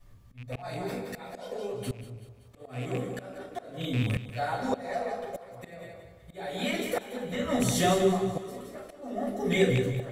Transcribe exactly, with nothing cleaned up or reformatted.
Então aí o recado é outro. Então aí o recado é para mim. O recado é o quartel. E aí ele está denunciando uma coisa que está todo mundo com medo.